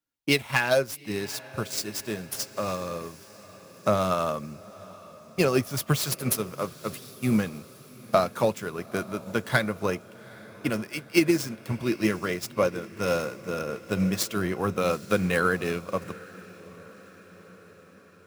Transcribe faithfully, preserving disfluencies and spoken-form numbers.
It has this persistence of, um, you know, like, this persistence of of of human, uh, culture, like, the the the kind of, like, you know, it it isn't completely erased by the the the the mystery or the the narrative of the